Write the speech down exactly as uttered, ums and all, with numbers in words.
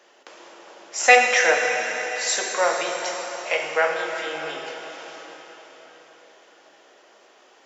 Centrum, Supravit and Bramivimid.